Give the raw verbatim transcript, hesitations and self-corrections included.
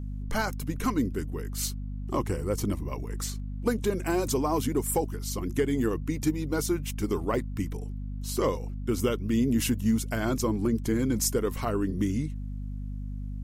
Path to becoming bigwigs. Okay, that's enough about wigs. LinkedIn Ads allows you to focus on getting your B two B message to the right people. So, does that mean you should use ads on LinkedIn instead of hiring me?